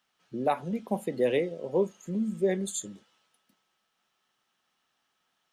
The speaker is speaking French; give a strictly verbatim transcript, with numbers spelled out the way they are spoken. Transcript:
L'armée confédérée reflue vers le sud.